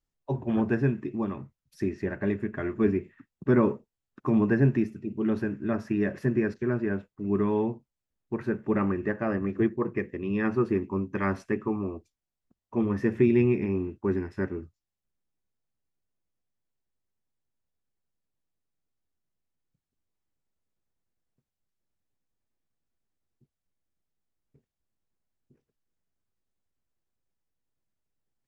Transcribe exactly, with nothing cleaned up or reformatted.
¿O cómo te sentí? Bueno, sí, si era calificable, pues sí. Pero, ¿cómo te sentiste? Tipo, lo, sen- lo hacía, ¿sentías que lo hacías puro por ser puramente académico y porque tenías o si encontraste como, como ese feeling en, pues, en hacerlo?